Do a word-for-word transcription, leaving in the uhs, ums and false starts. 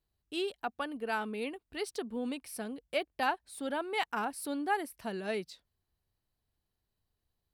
ई अपन ग्रामीण पृष्ठभूमिक सङ्ग एकटा सुरम्य आ सुन्दर स्थल अछि।